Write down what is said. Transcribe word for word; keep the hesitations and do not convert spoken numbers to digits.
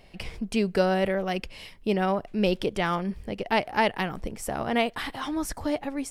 do good or like, you know, make it down. Like I, I, I don't think so. And I, I almost quit every